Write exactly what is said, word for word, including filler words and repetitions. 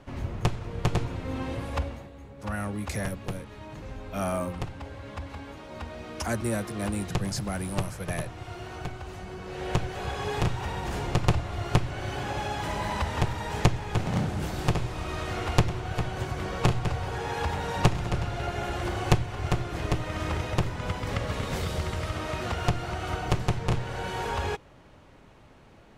Brown recap, but um, I think I think I need to bring somebody on for that.